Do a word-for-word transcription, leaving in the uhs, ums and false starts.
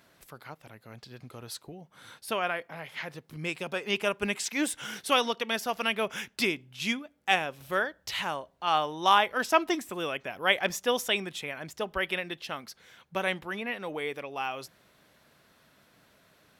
forgot that I go into didn't go to school. So I I had to make up make up an excuse. So I looked at myself and I go, did you ever tell a lie? Or something silly like that, right? I'm still saying the chant. I'm still breaking it into chunks. But I'm bringing it in a way that allows